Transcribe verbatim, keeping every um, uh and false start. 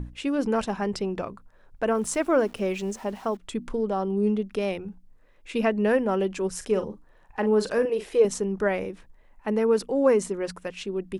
She was not a hunting dog, but on several occasions had helped to pull down wounded game. She had no knowledge or skill, and was only fierce and brave, and there was always the risk that she would be